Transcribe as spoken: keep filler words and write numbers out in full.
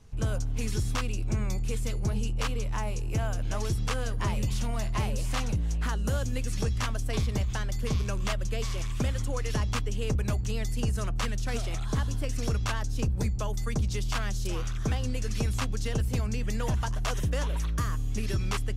Look, he's a sweetie, mmm, kiss it when he eat it, ayy, yeah, know it's good when he chewing, ayy, singing. I love niggas with conversation that find a clip with no navigation. Mandatory that I get the head, but no guarantees on a penetration. I be texting with a bi chick, we both freaky, just trying shit. Main nigga getting super jealous, he don't even know about the other fellas. I need a Mister